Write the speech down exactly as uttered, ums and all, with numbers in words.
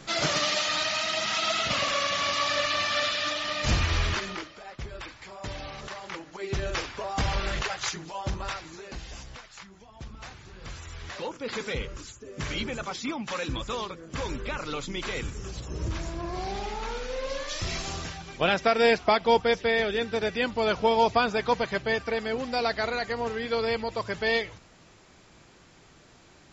Cope G P. Vive la pasión por el motor con Carlos Miquel. Buenas tardes, Paco, Pepe, oyentes de Tiempo de Juego, fans de Cope G P. Tremenda la carrera que hemos vivido de MotoGP.